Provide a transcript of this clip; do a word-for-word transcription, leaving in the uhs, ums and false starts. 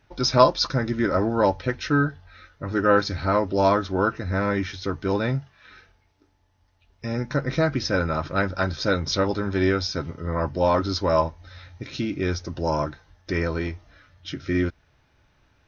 this helps kind of give you an overall picture with regards to how blogs work and how you should start building. And it can't be said enough. I've, I've said in several different videos, said in our blogs as well. The key is to blog daily, shoot videos